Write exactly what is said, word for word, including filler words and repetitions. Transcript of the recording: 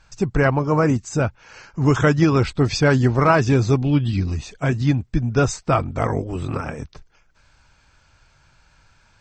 Прямо говорится, выходило, что вся Евразия заблудилась. Один Пиндостан дорогу знает.